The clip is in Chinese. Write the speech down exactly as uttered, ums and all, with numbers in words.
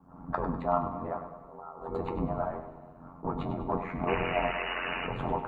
更加明亮。这些年来，我经历过许多的爱，可是我